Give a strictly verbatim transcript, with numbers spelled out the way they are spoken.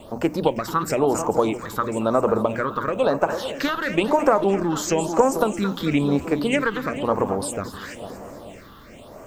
che tipo abbastanza losco, poi è stato condannato per bancarotta fraudolenta, che avrebbe incontrato un russo, Konstantin Kilimnik, che gli avrebbe fatto una proposta.